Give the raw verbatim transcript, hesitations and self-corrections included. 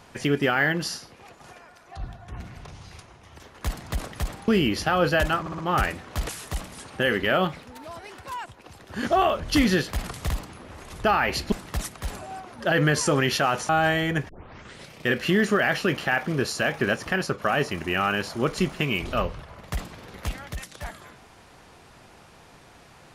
See with the irons? Please, how is that not mine? There we go. Oh, Jesus! Die! I missed so many shots. Fine. It appears we're actually capping the sector. That's kind of surprising, to be honest. What's he pinging? Oh.